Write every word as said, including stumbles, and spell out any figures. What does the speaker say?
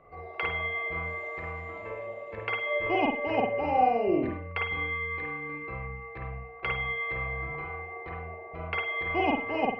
Ho, ho, ho! Ho, ho,